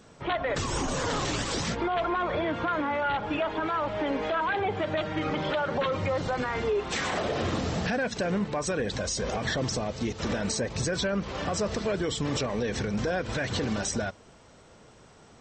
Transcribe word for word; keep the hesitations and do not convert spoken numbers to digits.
Normal insan hayatı yaşamaq üçün daha neçə bəsizliklər boyu gözləməliyik. Hər həftənin bazar ertəsi axşam saat yeddidən səkkizəcən Azadlıq Radiosunun canlı efirində Vəkil Məsləhəti.